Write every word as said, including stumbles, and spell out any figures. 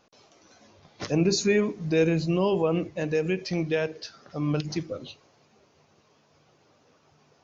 In this view, there is no one and everything that a multiple.